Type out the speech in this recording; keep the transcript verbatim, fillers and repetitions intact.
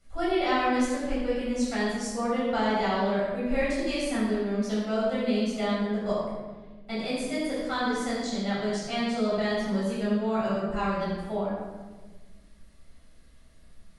Pointed hour, Mister Pickwick and his friends, escorted by Dowler, repaired to the assembly rooms and wrote their names down in the book. An instance of condescension at which Angela Bantam was even more overpowered than before.